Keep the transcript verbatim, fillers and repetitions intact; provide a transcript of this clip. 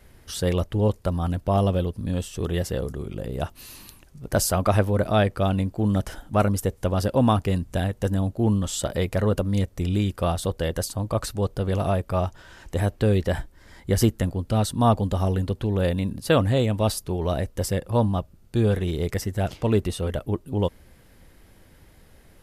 tuottamaan ne palvelut myös syrjäseuduille. Ja tässä on kahden vuoden aikaa niin kunnat varmistettava se oma kenttä, että ne on kunnossa, eikä ruveta miettimään liikaa sotea. Tässä on kaksi vuotta vielä aikaa tehdä töitä. Ja sitten kun taas maakuntahallinto tulee, niin se on heidän vastuulla, että se homma pyörii eikä sitä politisoida ulos.